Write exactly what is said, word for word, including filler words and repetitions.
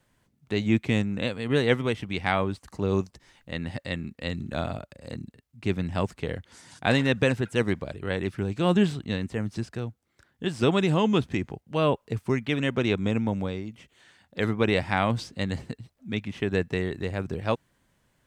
that you can. I mean, really, everybody should be housed, clothed, and and and uh, and given health care. I think that benefits everybody, right? If you're like, oh, there's you know, in San Francisco, there's so many homeless people. Well, if we're giving everybody a minimum wage, everybody a house, and making sure that they they have their health.